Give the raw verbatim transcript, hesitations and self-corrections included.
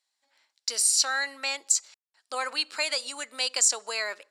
discernment. Lord, we pray that you would make us aware of